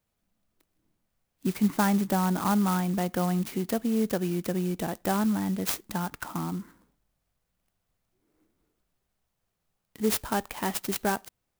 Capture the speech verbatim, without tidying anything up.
You can find Dawn online by going to w w w dot dawn landis dot com. This podcast is brought